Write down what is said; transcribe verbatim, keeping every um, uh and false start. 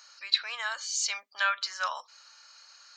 between us seemed now dissolved.